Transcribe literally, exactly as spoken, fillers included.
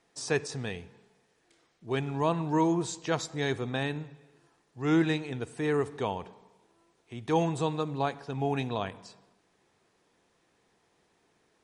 said to me, when one rules justly over men, ruling in the fear of God, he dawns on them like the morning light.